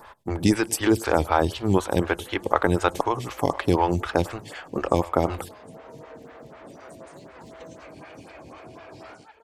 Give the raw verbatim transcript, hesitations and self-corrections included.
Um diese Ziele zu erreichen, muss ein Betrieb organisatorische Vorkehrungen treffen und Aufgaben